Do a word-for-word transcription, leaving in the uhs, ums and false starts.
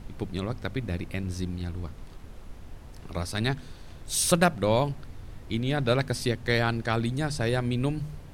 pupnya luwak tapi dari enzimnya luwak. Rasanya sedap dong. Ini adalah kesekian kalinya saya minum